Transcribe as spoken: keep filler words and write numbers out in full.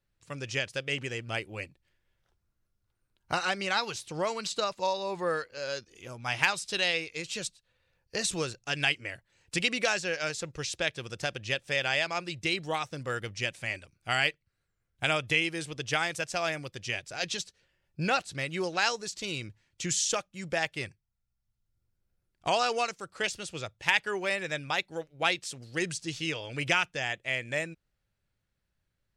from the Jets that maybe they might win. I, I mean, I was throwing stuff all over uh, you know, my house today. It's just, this was a nightmare. To give you guys a, a, some perspective of the type of Jet fan I am, I'm the Dave Rothenberg of Jet fandom, all right? I know Dave is with the Giants. That's how I am with the Jets. I just, nuts, man. You allow this team to suck you back in. All I wanted for Christmas was a Packer win and then Mike White's ribs to heal, and we got that, and then